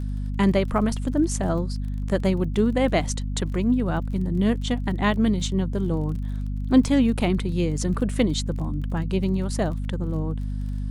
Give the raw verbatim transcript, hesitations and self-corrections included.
and they promised for themselves that they would do their best to bring you up in the nurture and admonition of the Lord until you came to years and could finish the bond by giving yourself to the Lord.